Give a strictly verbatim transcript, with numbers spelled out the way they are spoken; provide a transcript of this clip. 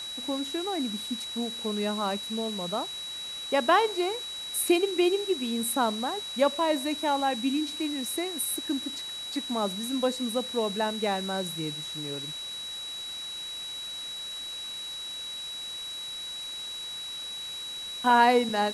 konuşuyor mu hani bir hiç bu konuya hakim olmadan? Ya bence senin benim gibi insanlar yapay zekalar bilinçlenirse sıkıntı çık- çıkmaz. Bizim başımıza problem gelmez diye düşünüyorum. Aynen.